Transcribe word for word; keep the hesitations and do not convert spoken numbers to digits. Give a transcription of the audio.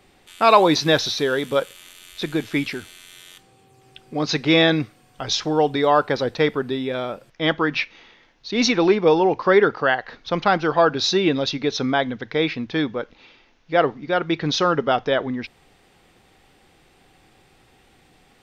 Not always necessary, but it's a good feature. Once again, I swirled the arc as I tapered the uh, amperage. It's easy to leave a little crater crack. Sometimes they're hard to see unless you get some magnification too, but you gotta you gotta be concerned about that when you're